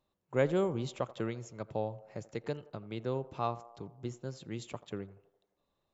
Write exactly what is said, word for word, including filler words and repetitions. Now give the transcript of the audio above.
Gradual Restructuring Singapore has taken a middle path to business restructuring.